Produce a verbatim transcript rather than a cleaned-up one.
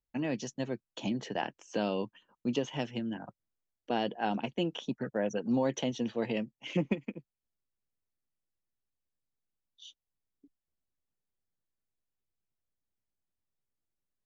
I don't know, it just never came to that. So we just have him now. But um, I think he prefers it. More attention for him.